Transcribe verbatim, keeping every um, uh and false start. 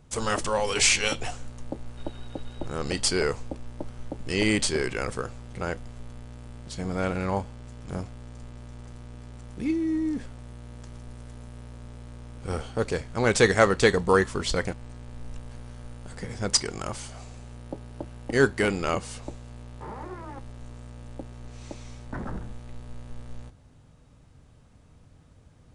From after all this shit. Uh, me too. Me too, Jennifer. Can I say with that at all? No? Woo. Uh, okay, I'm gonna take a, have her take a break for a second. Okay, that's good enough. You're good enough.